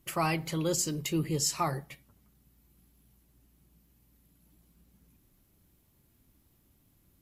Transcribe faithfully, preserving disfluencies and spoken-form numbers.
tried to listen to his heart.